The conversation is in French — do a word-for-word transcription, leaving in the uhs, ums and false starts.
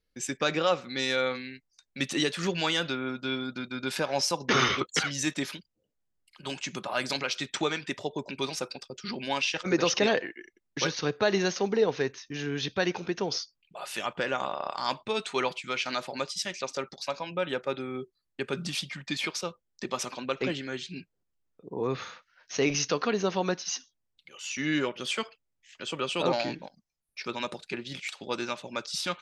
c'est pas grave, mais euh, mais il y a toujours moyen de, de, de, de faire en sorte d'optimiser tes fonds. Donc tu peux par exemple acheter toi-même tes propres composants, ça coûtera toujours moins cher. Mais dans ce cas-là, je ouais. saurais pas les assembler en fait, je j'ai pas les compétences. Bah fais appel à, à un pote, ou alors tu vas chez un informaticien, il te l'installe pour cinquante balles, y a pas de, y a pas de difficulté sur ça. T'es pas cinquante balles près, Et... j'imagine. Oh, ça existe encore les informaticiens? Bien sûr, bien sûr. Bien sûr, bien sûr. Ah, dans, okay. dans... Tu vas dans n'importe quelle ville, tu trouveras des informaticiens.